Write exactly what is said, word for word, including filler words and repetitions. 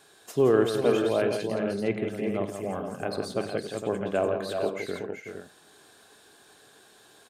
Fleur specialized in a naked female form as a subject for medallic sculpture.